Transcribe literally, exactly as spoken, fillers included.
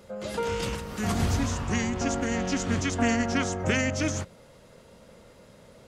Peaches, peaches, peaches, peaches, peaches, peaches.